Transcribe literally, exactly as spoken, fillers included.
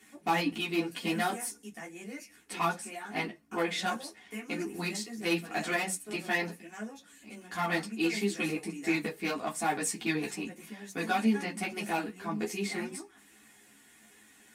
by giving keynotes, talks, and workshops in which they've addressed different current issues related to the field of cybersecurity. Regarding the technical competitions,